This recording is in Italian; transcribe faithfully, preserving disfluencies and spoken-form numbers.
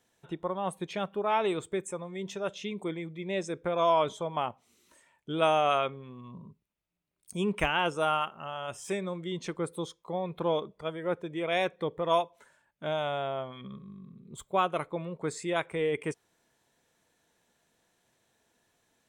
I pronostici naturali, lo Spezia non vince da cinque, l'Udinese però insomma la, in casa uh, se non vince questo scontro tra virgolette diretto, però uh, squadra comunque sia che, che